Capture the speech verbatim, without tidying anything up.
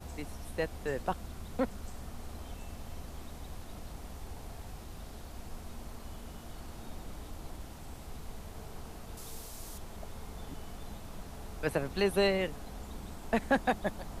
C'est cette partie. Ben, ça fait plaisir.